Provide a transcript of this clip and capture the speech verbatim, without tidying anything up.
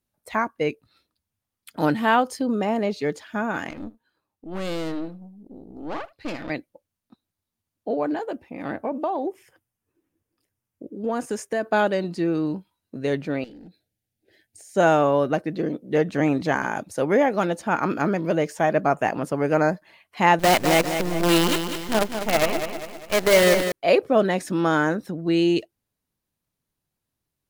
topic on how to manage your time when one parent or another parent or both wants to step out and do their dream. So, like the dream, their dream job. So we are going to talk. I'm, I'm really excited about that one. So we're going to have that next week. Okay. And then April next month, we